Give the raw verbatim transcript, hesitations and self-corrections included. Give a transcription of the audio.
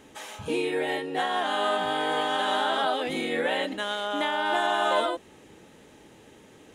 Here and now, here and now, now.